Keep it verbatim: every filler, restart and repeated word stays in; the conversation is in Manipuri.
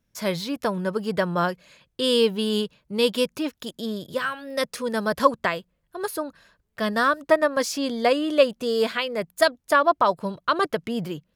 ꯁꯔꯖꯔꯤ ꯇꯧꯅꯕꯒꯤꯗꯃꯛ ꯑꯦ ꯕꯤ ꯅꯦꯒꯦꯇꯤꯚꯀꯤ ꯏ ꯌꯥꯝꯅ ꯊꯨꯅ ꯃꯊꯧ ꯇꯥꯏ, ꯑꯃꯁꯨꯡ ꯀꯅꯥꯝꯇꯅ ꯃꯁꯤ ꯂꯩ ꯂꯩꯇꯦ ꯍꯥꯏꯅ ꯆꯞ ꯆꯥꯕ ꯄꯥꯎꯈꯨꯝ ꯑꯃꯠꯇ ꯄꯤꯗ꯭ꯔꯤ꯫